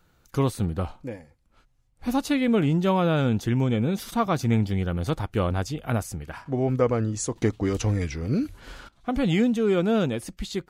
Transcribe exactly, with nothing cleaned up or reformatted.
그렇습니다. 네. 회사 책임을 인정하냐는 질문에는 수사가 진행 중이라면서 답변하지 않았습니다. 모범 답안이 있었겠고요. 정해준. 한편 이은주 의원은 에스피씨